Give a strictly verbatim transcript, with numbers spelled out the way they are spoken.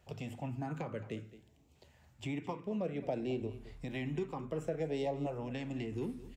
తీసుకుంటున్నాను కాబట్టి. జీడిపప్పు మరియు పల్లీలు ఈ రెండు కంపల్సరీగా వేయాలన్న రూల్ ఏమీ లేదు.